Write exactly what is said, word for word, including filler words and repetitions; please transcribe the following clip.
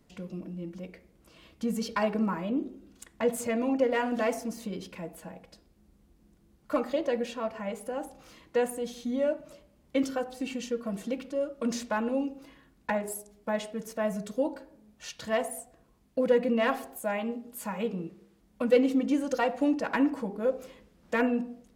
Störung in den Blick, die sich allgemein als Hemmung der Lern- und Leistungsfähigkeit zeigt. Konkreter geschaut heißt das, dass sich hier intrapsychische Konflikte und Spannung als beispielsweise Druck, Stress oder Genervtsein zeigen. Und wenn ich mir diese drei Punkte angucke, dann